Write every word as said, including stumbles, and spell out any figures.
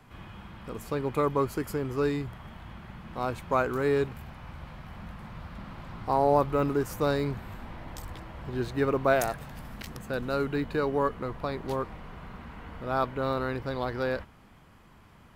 Got a single turbo six N Z, nice bright red. All I've done to this thing is just give it a bath. It's had no detail work, no paint work that I've done or anything like that.